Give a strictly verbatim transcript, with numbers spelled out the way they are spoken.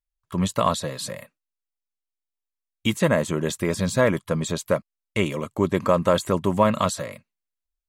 tarttumista aseeseen. Itsenäisyydestä ja sen säilyttämisestä ei ole kuitenkaan taisteltu vain asein.